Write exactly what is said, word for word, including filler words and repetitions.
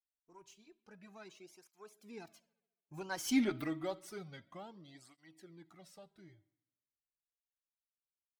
Ручьи, пробивающиеся сквозь твердь, выносили драгоценные камни изумительной красоты.